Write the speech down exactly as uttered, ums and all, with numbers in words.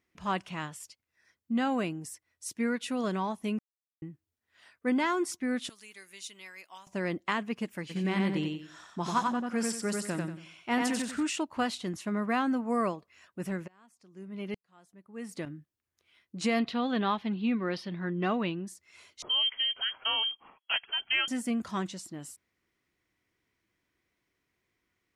podcast, Knowings, Spiritual and All Things. Renowned spiritual leader, visionary, author, and advocate for humanity, Mahatma Chris Griscom answers crucial questions from around the world with her vast illuminated cosmic wisdom. Gentle and often humorous in her knowings, she is in consciousness.